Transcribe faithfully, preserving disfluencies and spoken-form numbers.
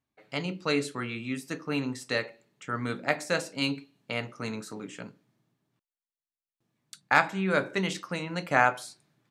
any place where you use the cleaning stick to remove excess ink and cleaning solution. After you have finished cleaning the caps,